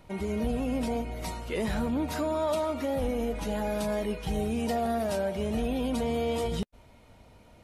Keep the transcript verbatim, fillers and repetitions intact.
कि हम खो गए प्यार की रागनी में।